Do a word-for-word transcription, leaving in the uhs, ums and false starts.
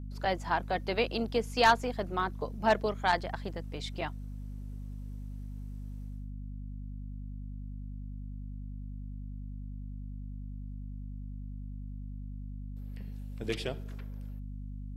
उसका इजहार करते हुए इनके सियासी खिदमात को भरपूर खराज अकीदत पेश किया। अध्यक्षा।